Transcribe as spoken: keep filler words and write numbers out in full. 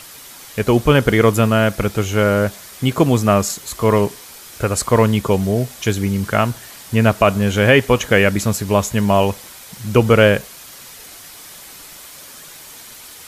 Je to úplne prirodzené, pretože nikomu z nás skoro, teda skoro nikomu, čes výnimkám, nenapadne, že hej, počkaj, ja by som si vlastne mal dobre